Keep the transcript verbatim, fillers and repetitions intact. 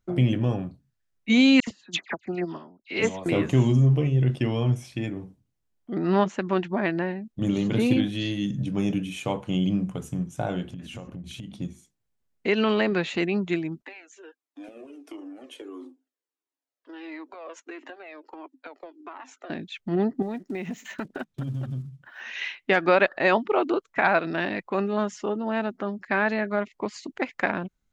Capim-limão? Isso, de capim-limão. Esse Nossa, é o que eu mesmo. uso no banheiro aqui, eu amo esse cheiro. Nossa, é bom demais, né? Me lembra cheiro Gente, de, de banheiro de shopping limpo, assim, sabe? Aqueles shopping chiques. ele não lembra o cheirinho de limpeza? É muito, muito cheiroso. É, eu gosto dele também, eu compro, eu compro bastante, muito, muito mesmo. E agora é um produto caro, né? Quando lançou não era tão caro e agora ficou super caro.